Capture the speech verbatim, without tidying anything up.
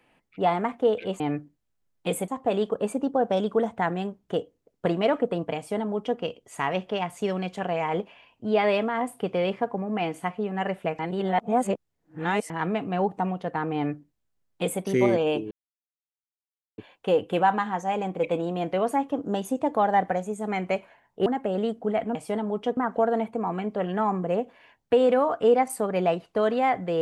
Y además que es, em, es esas pelicu- ese tipo de películas también que, primero que te impresiona mucho, que sabes que ha sido un hecho real, y además que te deja como un mensaje y una reflexión. Y la te hace- ¿no? Es- a mí me gusta mucho también ese tipo Sí, de, que, que va más allá del entretenimiento. Y vos sabés que me hiciste acordar precisamente una película, no me impresiona mucho, no me acuerdo en este momento el nombre, pero era sobre la historia de